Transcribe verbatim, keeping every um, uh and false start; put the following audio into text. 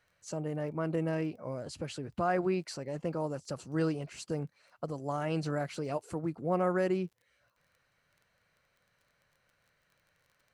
Sunday night, Monday night, or especially with bye weeks. Like, I think all that stuff's really interesting. Uh, the lines are actually out for week one already.